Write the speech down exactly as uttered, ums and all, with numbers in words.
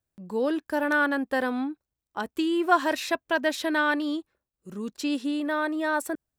गोल्करणानन्तरम् अतीव हर्षप्रदर्शनानि रुचिहीनानि आसन्।